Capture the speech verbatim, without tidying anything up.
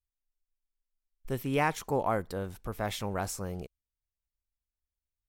The theatrical art of professional wrestling